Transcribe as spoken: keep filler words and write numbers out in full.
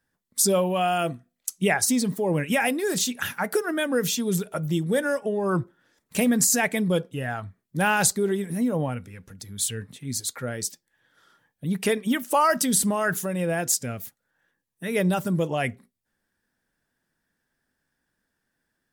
So, uh, yeah, season four winner. Yeah, I knew that she, I couldn't remember if she was the winner or came in second, but yeah. Nah, Scooter, you, you don't want to be a producer. Jesus Christ. You can, you're far too smart for any of that stuff. They get nothing but like